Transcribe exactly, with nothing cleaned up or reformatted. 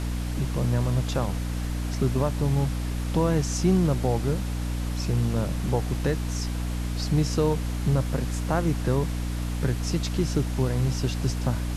и то няма начало. Следователно, той е син на Бога, син на Бог Отец, в смисъл на представител пред всички сътворени същества.